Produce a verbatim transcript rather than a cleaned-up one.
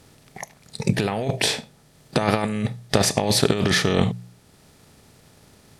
glaubt daran, dass Außerirdische